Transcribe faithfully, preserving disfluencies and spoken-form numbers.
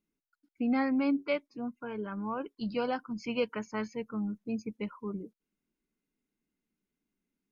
Finalmente triunfa el amor y Yola consigue casarse con el príncipe Julio.